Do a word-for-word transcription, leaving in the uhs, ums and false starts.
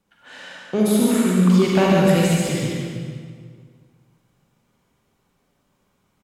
On souffle, n'oubliez pas de respirer.